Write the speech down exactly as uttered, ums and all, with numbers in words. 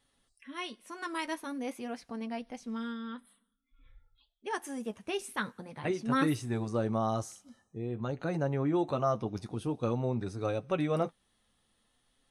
はい、そんな前田さんです。よろしくお願いいたします。では続いて立石さんお願いします。はい、立石でございます。えー、毎回何を言おうかなと自己紹介を思うんですが、やっぱり言わなく